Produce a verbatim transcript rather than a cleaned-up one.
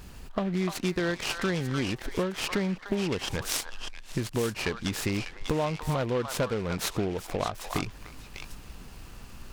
I'll use either extreme youth or extreme foolishness. His lordship, you see, belonged to my Lord Sutherland's school of philosophy.